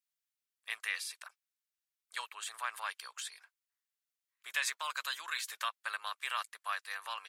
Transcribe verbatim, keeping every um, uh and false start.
En tee sitä. Joutuisin vain vaikeuksiin. Pitäisi palkata juristi tappelemaan piraattipaitojen valmistajan